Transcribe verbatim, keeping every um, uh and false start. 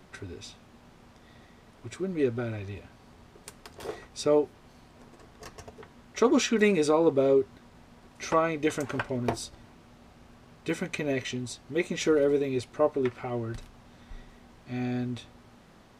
for this, which wouldn't be a bad idea. So troubleshooting is all about trying different components, different connections, making sure everything is properly powered, and